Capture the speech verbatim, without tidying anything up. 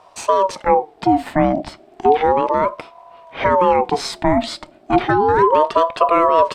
seeds are different in how they look, how they are dispersed, and how long they take to grow into.